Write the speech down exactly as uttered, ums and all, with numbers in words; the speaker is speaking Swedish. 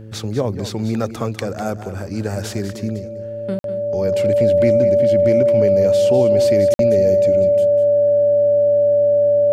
som jag, det är som mina tankar är på det här, i det här serietidningen. Mm. Och jag tror det finns bilder, det finns ju bilder på mig när jag sover med serietidningen. Jag är till runt